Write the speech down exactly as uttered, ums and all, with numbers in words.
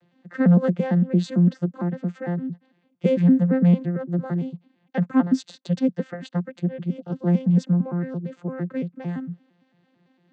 The colonel again resumed the part of a friend, gave him the remainder of the money, and promised to take the first opportunity of laying his memorial before a great man.